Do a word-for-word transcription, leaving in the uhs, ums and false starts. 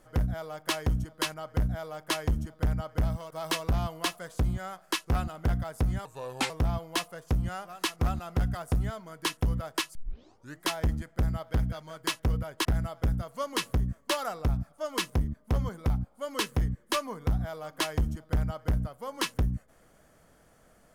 ela caiu de perna aberta, ela caiu de perna aberta. Vai rolar uma festinha lá na minha casinha, vai rolar uma festinha lá na minha casinha. Mandei todas e caí de perna aberta, mandei todas de perna aberta. Vamos ver, bora lá, vamos ver, vamos lá, vamos ver, vamos lá. Ela caiu de perna aberta, vamos ver.